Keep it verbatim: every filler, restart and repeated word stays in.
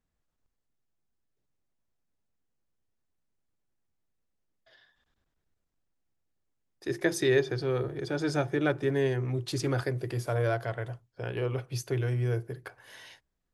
Sí, es que así es, eso, esa sensación la tiene muchísima gente que sale de la carrera. O sea, yo lo he visto y lo he vivido de cerca.